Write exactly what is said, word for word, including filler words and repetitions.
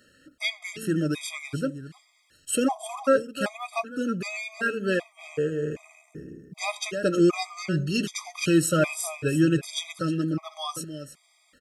en büyük firmada işe girdim. Sonra orada kendime kattığım deneyimler ve e, gerçekten öğrendiğim birçok şey sayesinde yönetici anlamında muhasebe